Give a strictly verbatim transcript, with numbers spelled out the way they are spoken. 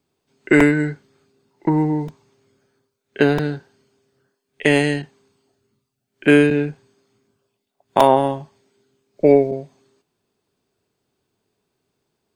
Ö, U, Ö, E, Ö, A, O.